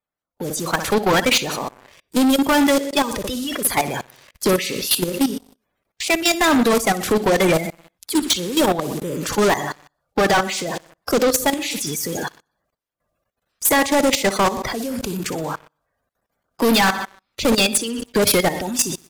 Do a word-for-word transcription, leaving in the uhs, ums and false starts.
我计划出国的时候，移民官的要的第一个材料就是学历。身边那么多想出国的人，就只有我一个人出来了。我当时可都三十几岁了。下车的时候，他又叮嘱我：“姑娘，趁年轻多学点东西，